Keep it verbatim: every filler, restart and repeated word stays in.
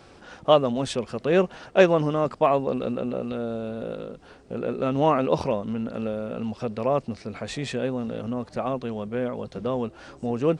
هذا مؤشر خطير. أيضا هناك بعض ال ال ال ال الأنواع الأخرى من المخدرات مثل الحشيشة، أيضا هناك تعاطي وبيع وتداول موجود.